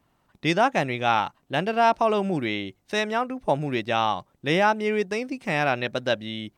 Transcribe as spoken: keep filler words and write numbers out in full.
ဒေသခံတွေကလန်တရာဖောက်လုပ်မှုတွေဆယ်မြောင်းတူးဖော်မှုတွေကြောင့်လေယာမြေတွေသိမ်းဆည်းခံရတာနဲ့ပတ်သက်ပြီး